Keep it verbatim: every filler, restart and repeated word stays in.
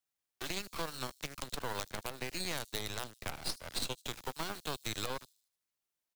Lincoln incontrò la cavalleria dei Lancaster sotto il comando di Lord